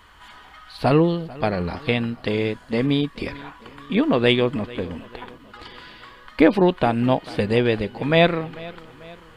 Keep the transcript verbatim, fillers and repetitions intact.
Salud para la gente de mi tierra. Y uno de ellos nos pregunta: ¿qué fruta no se debe de comer?